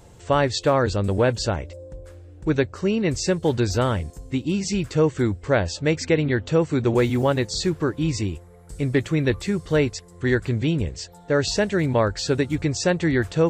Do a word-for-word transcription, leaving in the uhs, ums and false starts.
five stars on the website. With a clean and simple design, the Easy Tofu Press makes getting your tofu the way you want it super easy. In between the two plates, for your convenience, there are centering marks so that you can center your tofu